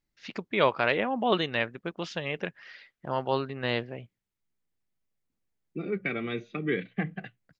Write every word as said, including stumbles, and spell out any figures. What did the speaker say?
fica pior, cara. Aí é uma bola de neve. Depois que você entra, é uma bola de neve, velho. Não, cara, mas sabe.